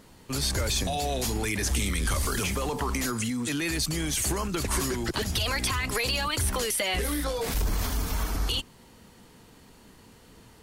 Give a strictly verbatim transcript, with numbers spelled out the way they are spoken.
Discussion, all the latest gaming coverage, developer interviews, the latest news from the crew. A Gamertag Radio exclusive. Here we go.